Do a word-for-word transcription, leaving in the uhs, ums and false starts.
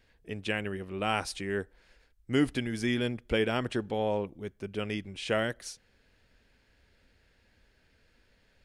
in January of last year. Moved to New Zealand, played amateur ball with the Dunedin Sharks.